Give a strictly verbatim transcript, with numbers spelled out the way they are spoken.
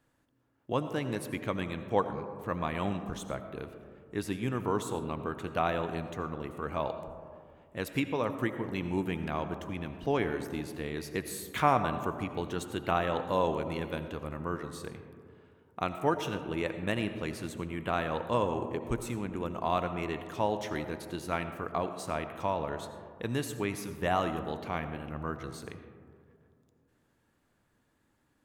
One thing that's becoming important from my own perspective is a universal number to dial internally for help. As people are frequently moving now between employers these days, it's common for people just to dial O in the event of an emergency. Unfortunately, at many places when you dial O, it puts you into an automated call tree that's designed for outside callers, and this wastes valuable time in an emergency.